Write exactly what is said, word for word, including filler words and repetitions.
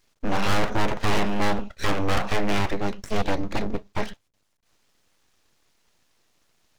наһаа буордаһыннаан ыалла эмээригэ киирэн кэлбиттэр